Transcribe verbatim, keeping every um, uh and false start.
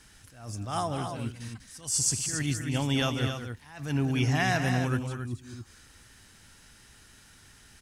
thousand dollars, and Social Security is the only other avenue we have in order to